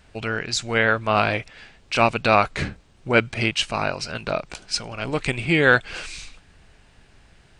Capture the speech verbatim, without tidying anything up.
folder is where my Javadoc web page files end up. So when I look in here,